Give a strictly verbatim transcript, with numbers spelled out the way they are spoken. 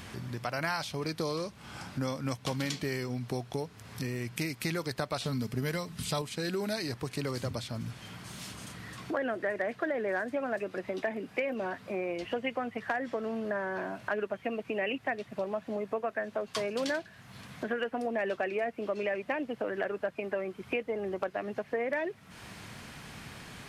de Paraná sobre todo, no, nos comente un poco eh, qué, qué es lo que está pasando. Primero Sauce de Luna y después qué es lo que está pasando. Bueno, te agradezco la elegancia con la que presentas el tema. Eh, yo soy concejal por una agrupación vecinalista que se formó hace muy poco acá en Sauce de Luna. Nosotros somos una localidad de cinco mil habitantes sobre la ruta ciento veintisiete en el departamento federal.